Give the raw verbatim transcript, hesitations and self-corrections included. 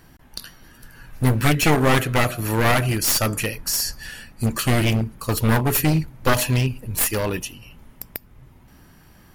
McBridger wrote about a variety of subjects, including cosmography, botany and theology.